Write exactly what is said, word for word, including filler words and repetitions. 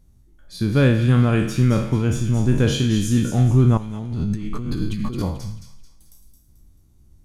Ce va-et-vient maritime a progressivement détaché les îles anglo-normandes des côtes du Cotentin.